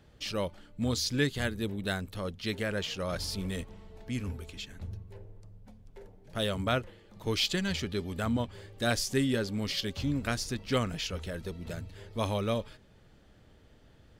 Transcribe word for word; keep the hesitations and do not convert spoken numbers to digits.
را مسله کرده بودند تا جگرش را از سینه بیرون بکشند. پیامبر کشته نشده بود، اما دسته ای از مشرکین قصد جانش را کرده بودند و حالا